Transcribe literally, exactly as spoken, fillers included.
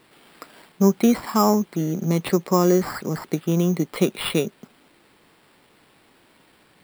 Notice how the metropolis was beginning to take shape.